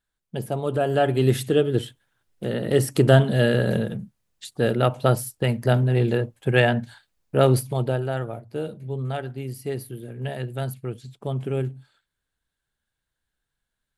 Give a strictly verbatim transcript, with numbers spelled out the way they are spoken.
Mesela modeller geliştirebilir. Ee, eskiden e, işte Laplace denklemleriyle türeyen Raoust modeller vardı. Bunlar D C S üzerine Advanced Process Control